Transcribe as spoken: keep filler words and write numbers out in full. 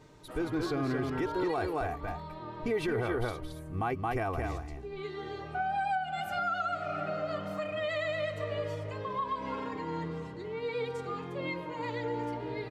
Business owners get their life back. Here's your host, Mike Callahan.